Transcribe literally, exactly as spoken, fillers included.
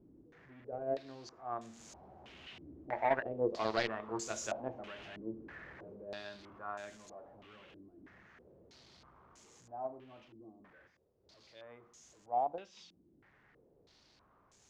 the diagonals, um, well, all the angles are right angles. That's the definition of right angles. And then the diagonals are congruent in length. Now moving on to rhombus. Okay, rhombus.